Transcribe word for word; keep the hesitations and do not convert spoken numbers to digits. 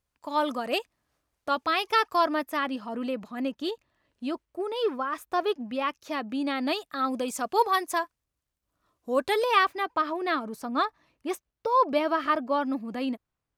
Call गरेँ, तपाईँका कर्मचारीहरूले भने कि यो कुनै वास्तविक व्याख्याबिना नै आउँदैछ पो भन्छ। होटलले आफ्ना पाहुनाहरूसँग यस्तो व्यवहार गर्नु हुँदैन।